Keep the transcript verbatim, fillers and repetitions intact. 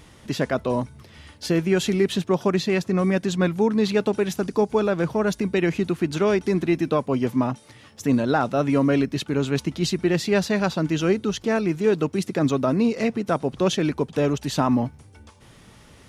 τοις εκατό. Σε δύο συλλήψεις προχώρησε η αστυνομία της Μελβούρνης για το περιστατικό που έλαβε χώρα στην περιοχή του Φιτζρόι την Τρίτη το απόγευμα. Στην Ελλάδα, δύο μέλη της πυροσβεστικής υπηρεσίας έχασαν τη ζωή τους και άλλοι δύο εντοπίστηκαν ζωντανοί έπειτα από πτώση ελικοπτέρου στη Σάμο.